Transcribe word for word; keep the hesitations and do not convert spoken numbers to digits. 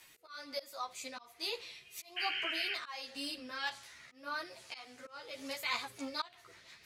found this option of the fingerprint I D not non-enrolled. It means I have not